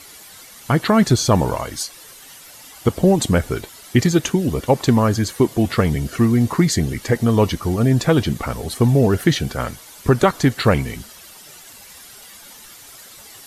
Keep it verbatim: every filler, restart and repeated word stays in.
I try to summarize. The Paunce method. It is a tool that optimizes football training through increasingly technological and intelligent panels for more efficient and productive training.